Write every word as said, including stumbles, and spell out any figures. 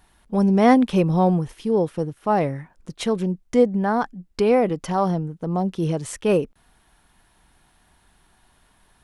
When the man came home with fuel for the fire, the children did not dare to tell him that the monkey had escaped.